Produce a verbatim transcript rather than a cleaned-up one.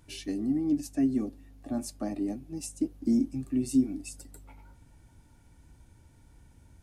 решениями недостает транспарентности и инклюзивности.